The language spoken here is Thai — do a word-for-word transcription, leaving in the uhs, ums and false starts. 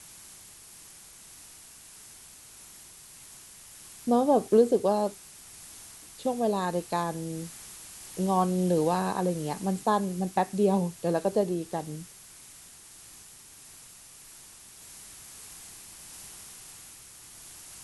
เนาะแบบรู้สึกว่าช่วงเวลาในการงอนหรือว่าอะไรอย่างเงี้ยมันสั้นมันแป๊บเดียวเดี๋ยวเราก็จะดีกัน